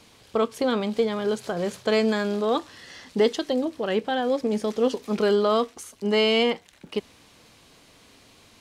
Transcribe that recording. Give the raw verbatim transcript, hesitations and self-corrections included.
próximamente ya me lo estaré estrenando. De hecho, tengo por ahí parados mis otros relojes de...